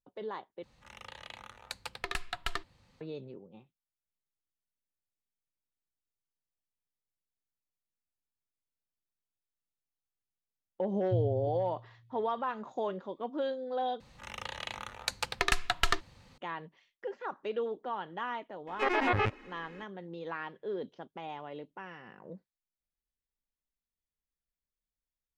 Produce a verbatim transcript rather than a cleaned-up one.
เป็นหลายเป็นเย็นอยู่ไงโอ้โหเพราะว่าบางคนเขาก็เพิ่งเลิกกันก็ขับไปดูก่อนได้แต่ว่านั้นน่ะมันมีร้านอื่นสแปร์ไว้หรือเปล่า